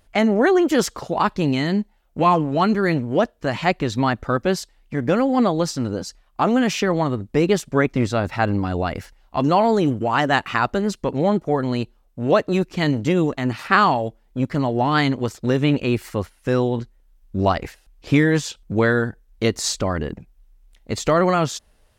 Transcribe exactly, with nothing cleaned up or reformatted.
and really just clocking in while wondering what the heck is my purpose, you're going to want to listen to this. I'm going to share one of the biggest breakthroughs I've had in my life of not only why that happens, but more importantly, what you can do and how you can align with living a fulfilled life. Here's where it started. It started when I was